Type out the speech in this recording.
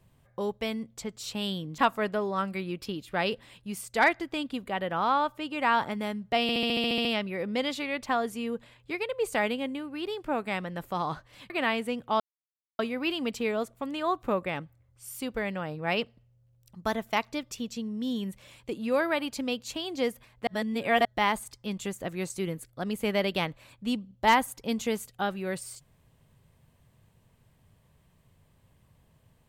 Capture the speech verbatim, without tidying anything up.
open to change tougher the longer you teach, right? You start to think you've got it all figured out, and then bam, your administrator tells you you're going to be starting a new reading program in the fall, organizing all your reading materials from the old program. Super annoying, right? But effective teaching means that you're ready to make changes that are the best interest of your students. Let me say that again. The best interest of your students.